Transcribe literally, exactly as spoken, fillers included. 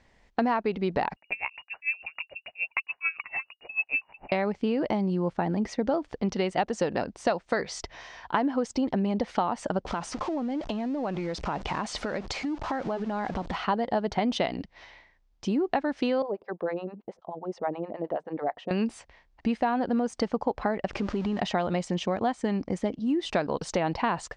I'm happy to be back. Share with you, and you will find links for both in today's episode notes. So first, I'm hosting Amanda Foss of A Classical Woman and the Wonder Years podcast for a two-part webinar about the habit of attention. Do you ever feel like your brain is always running in a dozen directions? Have you found that the most difficult part of completing a Charlotte Mason short lesson is that you struggle to stay on task